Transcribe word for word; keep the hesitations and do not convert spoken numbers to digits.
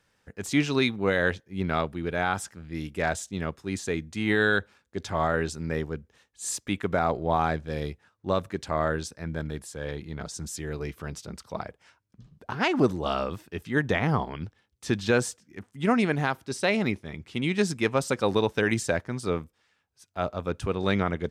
It's usually where, you know, we would ask the guest, you know, please say, dear guitars, and they would speak about why they love guitars, and then they'd say, you know, sincerely, for instance, Clyde. I would love, if you're down, to just, if you don't even have to say anything. Can you just give us like a little thirty seconds of uh, of a twiddling on a guitar?